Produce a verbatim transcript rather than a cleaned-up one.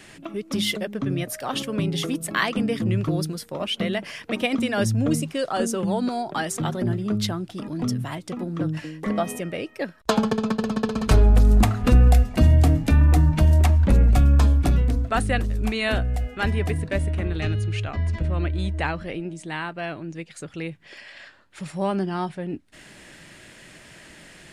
Heute ist jemand bei mir zu Gast, den man in der Schweiz eigentlich nicht mehr gross vorstellen muss. Man kennt ihn als Musiker, als Roman, als Adrenalin-Junkie und Weltenbummler. Sebastian Baker. Sebastian, wir wollen dich ein bisschen besser kennenlernen zum Start, bevor wir eintauchen in dein Leben und wirklich so ein bisschen von vorne anfangen.